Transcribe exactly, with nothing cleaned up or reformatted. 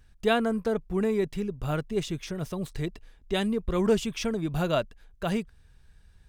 त्यानंतर पुणे येथील भारतीय शिक्षण संस्थेत त्यांनी प्रौढशिक्षण विभागात काही.